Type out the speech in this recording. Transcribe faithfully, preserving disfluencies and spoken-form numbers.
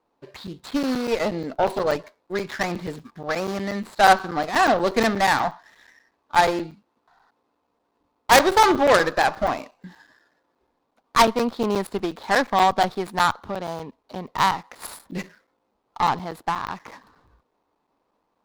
P T and also like retrained his brain and stuff, and like, I don't know, look at him now. I I was on board at that point. I think he needs to be careful that he's not putting an X on his back.